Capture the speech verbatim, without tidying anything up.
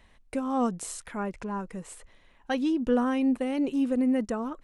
"Gods!" cried Glaucus, "are ye blind then, even in the dark?